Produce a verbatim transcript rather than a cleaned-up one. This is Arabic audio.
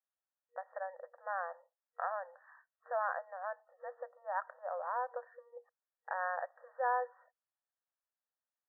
مثلا إدمان، عنف، سواء إنه عنف جسدي عقلي أو عاطفي، آه، ابتزاز،